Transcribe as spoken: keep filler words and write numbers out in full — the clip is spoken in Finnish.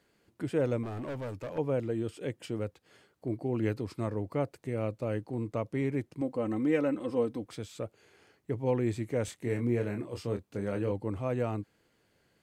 kyselemään ovelta ovelle, jos eksyvät, kun kuljetusnaru katkeaa tai kuntapiirit mukana mielenosoituksessa ja poliisi käskee mielenosoittajajoukon hajaan.